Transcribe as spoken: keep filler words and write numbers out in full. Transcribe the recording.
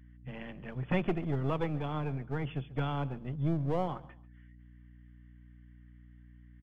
And uh, we thank you that you're a loving God and a gracious God, and that you want